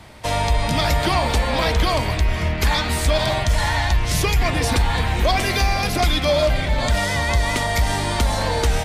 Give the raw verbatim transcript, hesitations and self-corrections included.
My God, my God, I'm so glad. Somebody say, Holy Ghost, Holy Ghost.